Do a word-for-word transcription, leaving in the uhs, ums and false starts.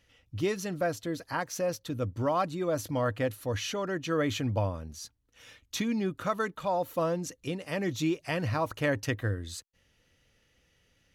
gives investors access to the broad U S market for shorter duration bonds. Two new covered call funds in energy and healthcare tickers.